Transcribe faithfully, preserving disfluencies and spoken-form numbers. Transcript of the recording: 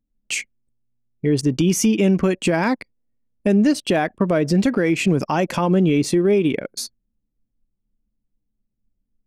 Here's the D C input jack, and this jack provides integration with iCommon Yaesu radios.